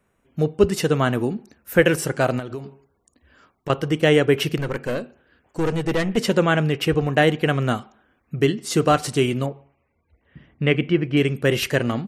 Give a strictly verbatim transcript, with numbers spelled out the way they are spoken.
മുപ്പത് ശതമാനവും ഫെഡറൽ സർക്കാർ നൽകും. പദ്ധതിക്കായി അപേക്ഷിക്കുന്നവർക്ക് കുറഞ്ഞത് രണ്ട് ശതമാനം നിക്ഷേപമുണ്ടായിരിക്കണമെന്ന് ബിൽ ശുപാർശ ചെയ്യുന്നു. നെഗറ്റീവ് ഗിയറിംഗ് പരിഷ്കരണം